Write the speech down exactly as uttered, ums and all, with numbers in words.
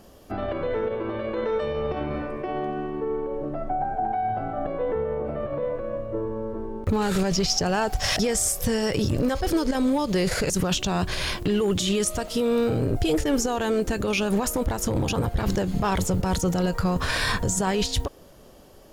Ma dwadzieścia lat. Jest na pewno dla młodych, zwłaszcza ludzi, jest takim pięknym wzorem tego, że własną pracą można naprawdę bardzo, bardzo daleko zajść.